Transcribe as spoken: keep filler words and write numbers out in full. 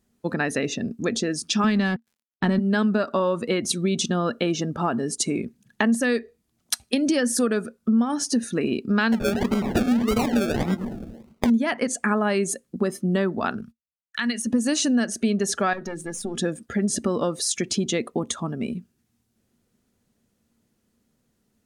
organization, which is China and a number of its regional Asian partners too. And so India sort of masterfully managed, and yet it's allies with no one. And it's a position that's been described as the sort of principle of strategic autonomy.